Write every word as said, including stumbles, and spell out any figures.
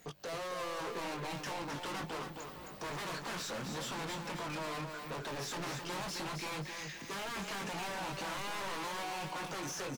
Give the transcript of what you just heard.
Estado eh, de hecho en cultura por, por varias cosas, no solamente por la, la utilización de los quemas, sino que una vez que ha tenido que haber una corta del C E L,